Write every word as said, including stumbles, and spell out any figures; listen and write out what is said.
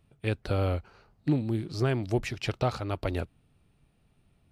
Это, ну, мы знаем, в общих чертах она понятна.